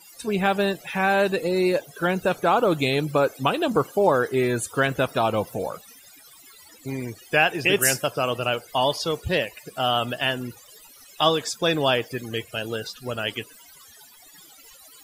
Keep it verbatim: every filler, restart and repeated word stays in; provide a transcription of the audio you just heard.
we haven't had a Grand Theft Auto game, but my number four is Grand Theft Auto four. Mm, that is the it's... Grand Theft Auto that I would also pick, um, and I'll explain why it didn't make my list when I get